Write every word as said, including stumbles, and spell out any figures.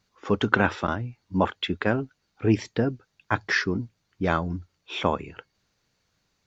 Ffotograffau, mortiwgl, rhithdub, acsiwn, iawn, lloer.